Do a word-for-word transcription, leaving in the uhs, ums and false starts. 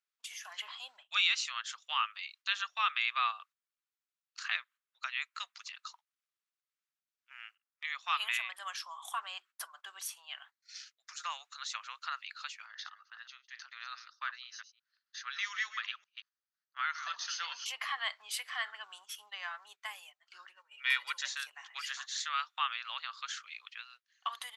就喜欢吃黑莓。我也喜欢吃话梅，但是话梅吧，太我感觉更不健康。嗯，因为话梅。凭什么这么说？话梅怎么对不起你了？我不知道，我可能小时候看的伪科学还是啥的，反正就对它留下了很坏的印象。什么溜溜梅，玩意儿喝吃之后。你是看了你是看了那个明星的呀，蜜代言的溜溜梅。没有，我只是我只是吃完话梅老想喝水，我觉得。哦，对对